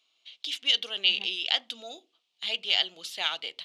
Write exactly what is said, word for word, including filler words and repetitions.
كيف بيقدروا إن اهم. يقدموا هيدي المساعدات؟